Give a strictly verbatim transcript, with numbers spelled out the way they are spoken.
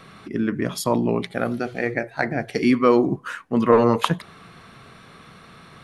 اللي بيحصل له والكلام ده، فهي كانت حاجة كئيبة و- ودراما بشكل